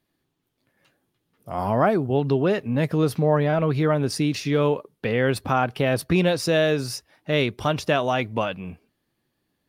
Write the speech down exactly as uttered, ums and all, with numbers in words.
All right, Will DeWitt, Nicholas Moriano here on the C H G O Bears podcast. Peanut says, hey, punch that like button.